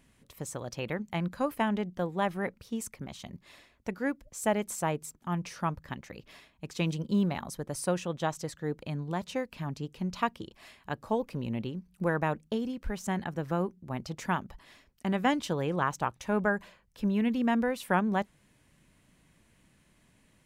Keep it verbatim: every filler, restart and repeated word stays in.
facilitator and co-founded the Leverett Peace Commission. The group set its sights on Trump country, exchanging emails with a social justice group in Letcher County, Kentucky, a coal community where about eighty percent of the vote went to Trump. And eventually, last October, community members from Letcher